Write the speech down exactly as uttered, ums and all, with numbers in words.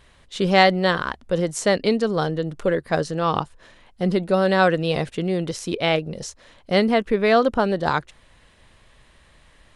She had not, but had sent into London to put her cousin off, and had gone out in the afternoon to see Agnes, and had prevailed upon the doctor